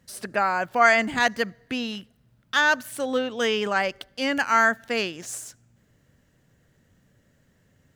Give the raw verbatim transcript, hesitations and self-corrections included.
to God for and had to be absolutely like in our face.